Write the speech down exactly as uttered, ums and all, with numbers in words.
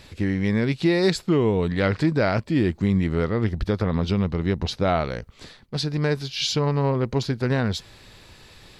che vi viene richiesto, gli altri dati, e quindi verrà recapitata la magione per via postale. Ma se di mezzo ci sono le poste italiane,